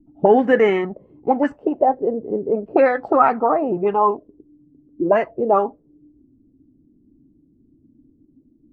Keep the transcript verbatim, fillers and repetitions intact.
hold it in, and just keep that in, in, in care to our grave, you know. Let, you know,